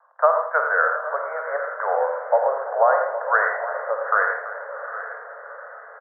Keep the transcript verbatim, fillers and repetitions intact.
Tom stood there, looking at the empty door, almost blind with rage and frustration.